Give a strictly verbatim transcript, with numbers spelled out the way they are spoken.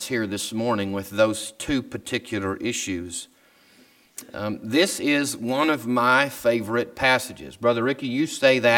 here this morning with those two particular issues. Um, this is one of my favorite passages. Brother Ricky, you say that